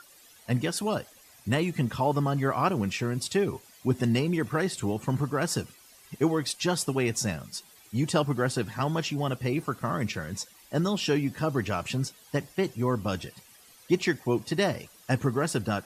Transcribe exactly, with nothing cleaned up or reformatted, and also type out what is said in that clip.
And guess what? Now you can call them on your auto insurance too with the Name Your Price tool from Progressive. It works just the way it sounds. You tell Progressive how much you want to pay for car insurance, and they'll show you coverage options that fit your budget. Get your quote today at progressive dot